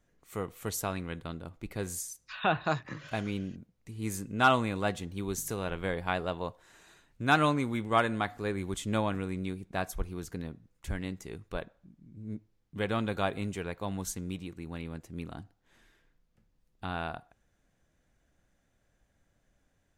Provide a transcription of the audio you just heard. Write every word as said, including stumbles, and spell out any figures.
for, for selling Redondo because, I mean, he's not only a legend, he was still at a very high level. Not only we brought in Makelele, which no one really knew that's what he was going to turn into, but Redondo got injured like almost immediately when he went to Milan. Uh,